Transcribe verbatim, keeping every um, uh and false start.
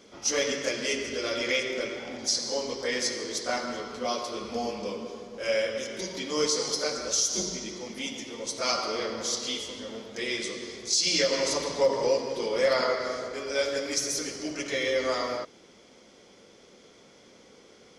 cioè gli taglietti della liretta, il secondo paese con il risparmio più alto del mondo, eh, e tutti noi siamo stati da stupidi convinti che lo Stato era uno schifo, che era un peso, sì, era uno Stato corrotto, era, le amministrazioni pubbliche erano